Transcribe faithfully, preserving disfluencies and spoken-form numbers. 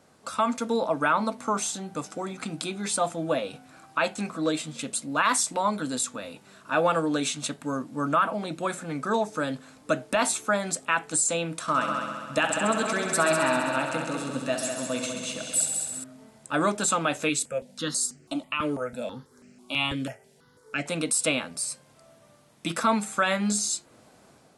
comfortable around the person before you can give yourself away. I think relationships last longer this way. I want a relationship where we're not only boyfriend and girlfriend, but best friends at the same time. That's one of the dreams I have, and I think those are the best relationships. I wrote this on my Facebook just an hour ago, and I think it stands. Become friends